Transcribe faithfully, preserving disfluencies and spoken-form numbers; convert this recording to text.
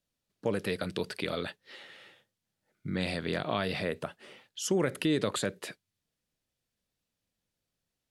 politiikan tutkijoille meheviä aiheita. Suuret kiitokset